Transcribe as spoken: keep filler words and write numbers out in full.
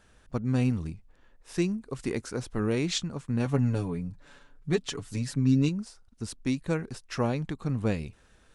But mainly, think of the exasperation of never knowing which of these meanings the speaker is trying to convey.